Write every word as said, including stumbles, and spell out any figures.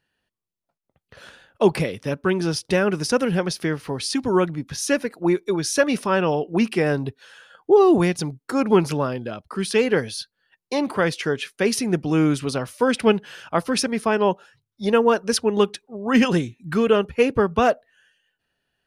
Okay, that brings us down to the Southern Hemisphere for Super Rugby Pacific. We It was semifinal weekend. Whoa, we had some good ones lined up. Crusaders in Christchurch facing the Blues was our first one, our first semifinal. You know what? This one looked really good on paper, but